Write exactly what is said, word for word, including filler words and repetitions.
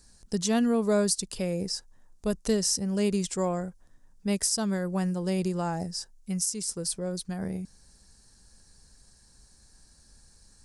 The general rose decays, but this in lady's drawer makes summer when the lady lies in ceaseless rosemary.